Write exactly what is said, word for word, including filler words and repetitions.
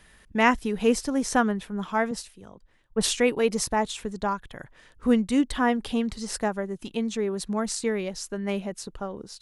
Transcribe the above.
Matthew, hastily summoned from the harvest field, was straightway dispatched for the doctor, who in due time came to discover that the injury was more serious than they had supposed.